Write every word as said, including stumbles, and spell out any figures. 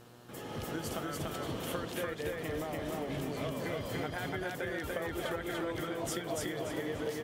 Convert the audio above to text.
This time, this time first day, first day came out. Came out. Oh, good, good. I'm happy I'm that they felt this record. It seems like it.